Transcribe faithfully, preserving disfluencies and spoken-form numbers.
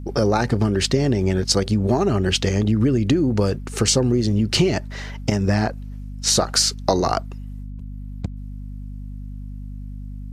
a lack of understanding, and it's like you want to understand, you really do, but for some reason you can't, and that sucks a lot.